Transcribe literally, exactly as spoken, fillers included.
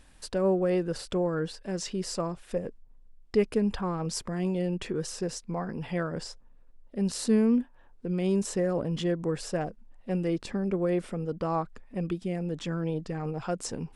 stow away the stores as he saw fit. Dick and Tom sprang in to assist Martin Harris, and soon the mainsail and jib were set, and they turned away from the dock and began the journey down the Hudson.